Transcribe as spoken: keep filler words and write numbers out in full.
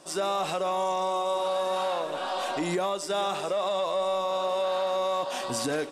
زهرا یا زهرا